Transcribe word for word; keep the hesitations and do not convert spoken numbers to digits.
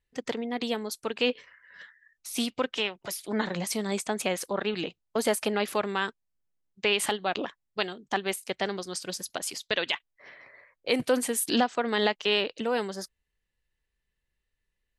terminaríamos porque sí, porque pues una relación a distancia es horrible. O sea, es que no hay forma de salvarla. Bueno, tal vez que tenemos nuestros espacios, pero ya. Entonces, la forma en la que lo vemos es